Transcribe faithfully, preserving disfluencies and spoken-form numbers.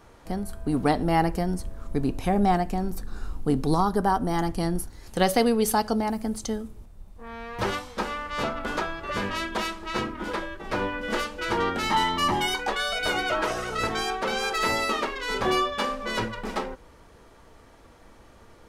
We rent mannequins, we repair mannequins, we blog about mannequins. Did I say we recycle mannequins too?